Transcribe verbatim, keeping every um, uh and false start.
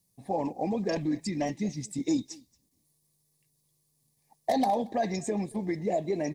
four omo graduate in nineteen sixty-eight and our project say musu be dia nineteen